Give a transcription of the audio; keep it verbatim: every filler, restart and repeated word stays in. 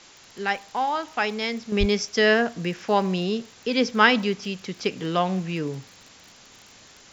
Like all finance minister before me, it is my duty to take the long view.